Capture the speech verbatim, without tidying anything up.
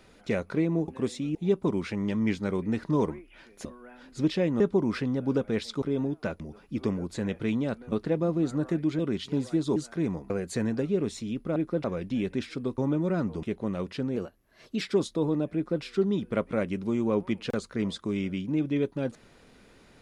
Тя Криму Росії є порушенням міжнародних норм. Це, звичайно, це порушення Будапештського Криму такому, і тому це неприйнятно. Треба визнати дуже ричний зв'язок з Кримом. Але це не дає Росії права діяти щодо того меморандуму, як вона вчинила. І що з того, наприклад, що мій прапрадід воював під час Кримської війни в дев'ятнадцятому